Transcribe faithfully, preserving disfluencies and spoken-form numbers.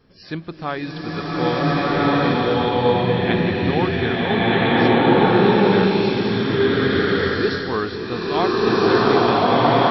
sympathized with the poor and ignored their own needs. This verse does not